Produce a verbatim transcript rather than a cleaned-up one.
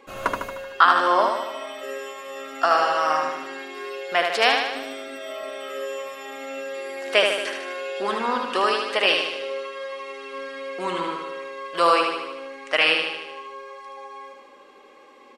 Halo? Uh, merge? Test. unu, doi, trei. unu, doi, trei.